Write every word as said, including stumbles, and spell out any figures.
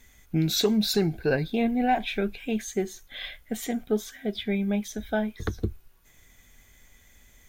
In some simpler unilateral cases, a simple surgery may suffice.